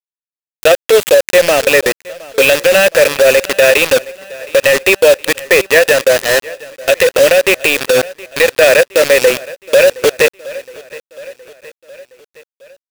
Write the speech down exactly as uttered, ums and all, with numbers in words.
ਸਭ ਤੋਂ ਸੌਖੇ ਮਾਮਲੇ ਵਿੱਚ ਉਲੰਘਣਾ ਕਰਨ ਵਾਲੇ ਖਿਡਾਰੀ ਨੂੰ ਪੈਨਲਟੀ ਬਾਕਸ ਵਿੱਚ ਭੇਜਿਆ ਜਾਂਦਾ ਹੈ ਅਤੇ ਉਹਨਾਂ ਦੀ ਟੀਮ ਨੂੰ ਨਿਰਧਾਰਤ ਸਮੇਂ ਲਈ ਬਰਫ਼ ਉੱਤੇ